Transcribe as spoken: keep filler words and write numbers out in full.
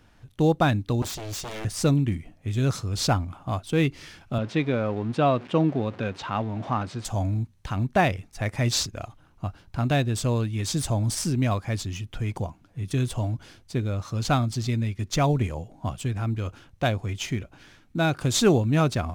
多半都是一些僧侣，也就是和尚啊。所以呃，这个我们知道中国的茶文化是从唐代才开始的啊。唐代的时候也是从寺庙开始去推广，也就是从这个和尚之间的一个交流啊，所以他们就带回去了。那可是我们要讲